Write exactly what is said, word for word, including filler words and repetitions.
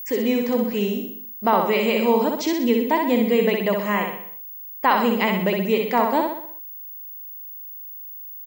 sự lưu thông khí, bảo vệ hệ hô hấp trước những tác nhân gây bệnh độc hại, tạo hình ảnh bệnh viện cao cấp.